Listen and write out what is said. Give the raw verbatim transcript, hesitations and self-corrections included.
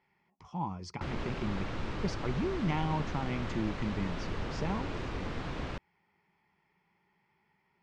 pause got me thinking, like, Chris, are you now trying to convince yourself